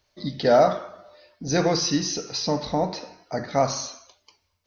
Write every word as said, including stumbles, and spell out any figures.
Icare, zéro six, cent trente à Grasse